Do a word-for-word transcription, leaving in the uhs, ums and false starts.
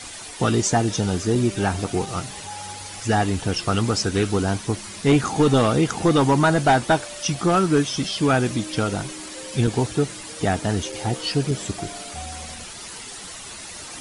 بالای سر جنازه یک رحل قرآن. زرین تاج خانم با صدای بلند گفت ای خدا ای خدا با من بدبخت چیکار داشتی شوهر بیچاره‌ام. اینو گفت و گردنش کج شد و سکوت.